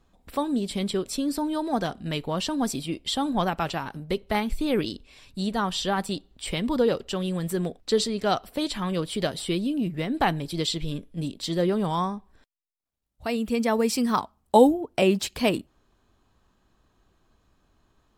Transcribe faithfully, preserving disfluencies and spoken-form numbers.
风靡全球轻松幽默的美国生活喜剧《生活大爆炸》 Big Bang Theory 一到十二季全部都有中英文字幕，这是一个非常有趣的学英语原版美剧的视频，你值得拥有哦。欢迎添加微信号 O H K